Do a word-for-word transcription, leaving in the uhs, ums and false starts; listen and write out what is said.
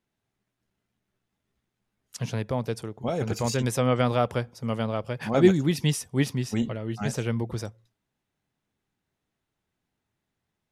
J'en ai pas en tête sur le coup. Ouais, J'en ai pas en tête, mais ça me reviendra après. Ça me reviendra après. Ouais, ah oui, bah... oui, Will Smith. Will Smith. Oui. Voilà, Will Smith, ouais. Ça j'aime beaucoup ça.